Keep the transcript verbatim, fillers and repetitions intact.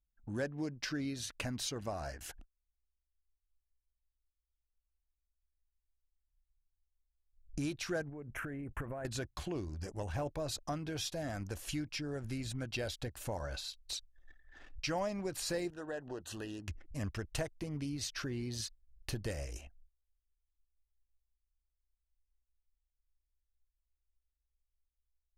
Redwood trees can survive. Each redwood tree provides a clue that will help us understand the future of these majestic forests. Join with Save the Redwoods League in protecting these trees today.